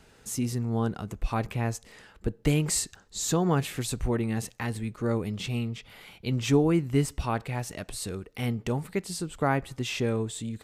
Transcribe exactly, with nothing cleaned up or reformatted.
season one of the podcast. But thanks so much for supporting us as we grow and change. Enjoy this podcast episode, and don't forget to subscribe to the show so you can